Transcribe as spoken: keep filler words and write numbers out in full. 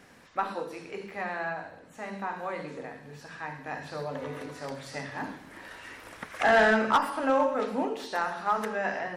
Maar goed, ik, ik, uh, het zijn een paar mooie liederen, dus daar ga ik daar zo wel even iets over zeggen. Um, afgelopen woensdag hadden we een